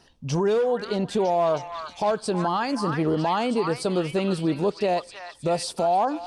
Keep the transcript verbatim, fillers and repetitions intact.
drilled into our hearts and minds and to be reminded of some of the things we've looked at thus far.